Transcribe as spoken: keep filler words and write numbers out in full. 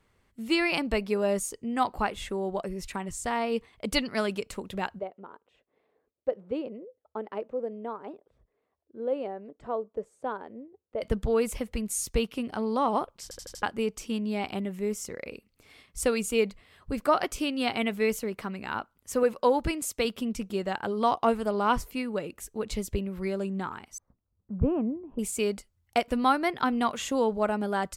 Very ambiguous, not quite sure what he was trying to say. It didn't really get talked about that much. But then, on April the ninth, Liam told The Sun that the boys have been speaking a lot at their ten-year anniversary. So he said, we've got a ten-year anniversary coming up, so we've all been speaking together a lot over the last few weeks, which has been really nice. Then he said, at the moment, I'm not sure what I'm allowed